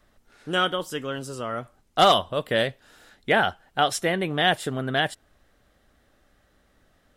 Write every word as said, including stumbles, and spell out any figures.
No, Dolph Ziggler and Cesaro. Oh, okay. Yeah, outstanding match, and when the match